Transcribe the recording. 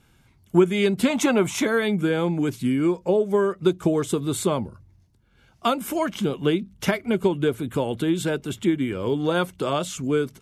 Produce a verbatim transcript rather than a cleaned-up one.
with the intention of sharing them with you over the course of the summer. Unfortunately, technical difficulties at the studio left us with